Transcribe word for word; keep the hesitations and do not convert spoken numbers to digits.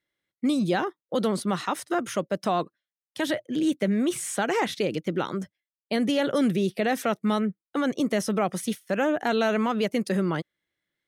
Nya och de som har haft webbshop ett tag kanske lite missar det här steget ibland. En del undviker det för att man, man inte är så bra på siffror eller man vet inte hur man